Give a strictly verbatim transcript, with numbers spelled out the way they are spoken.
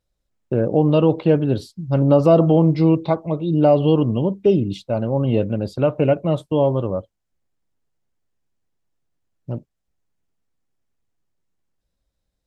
E, onları okuyabilirsin. Hani nazar boncuğu takmak illa zorunlu mu? Değil işte. Hani onun yerine mesela Felak Nas duaları var.